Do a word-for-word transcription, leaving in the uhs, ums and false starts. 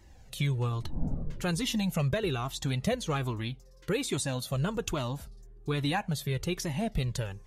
Q World. Transitioning from belly laughs to intense rivalry, brace yourselves for number twelve, where the atmosphere takes a hairpin turn.